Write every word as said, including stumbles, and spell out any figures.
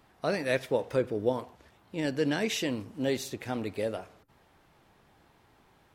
I think that's what people want. You know, the nation needs to come together.